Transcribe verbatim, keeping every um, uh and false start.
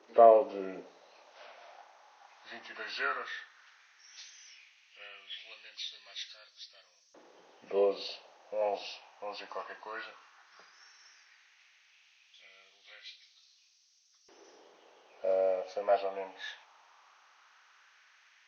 total de vinte e dois euros. Os rolamentos foi mais caro, custaram doze, onze, onze e qualquer coisa. O resto uh, foi mais ou menos